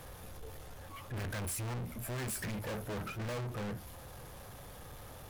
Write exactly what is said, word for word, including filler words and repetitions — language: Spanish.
La canción fue escrita por Lauper.